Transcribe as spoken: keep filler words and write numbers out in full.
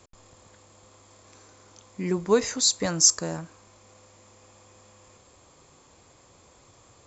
любовь успенская